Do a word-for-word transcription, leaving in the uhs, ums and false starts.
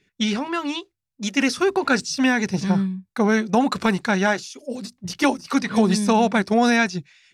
이 혁명이 이들의 소유권까지 침해하게 되자. 음. 그러니까 왜 너무 급하니까 야 어디 니게 어디 니가 어디 있어 빨리 동원해야지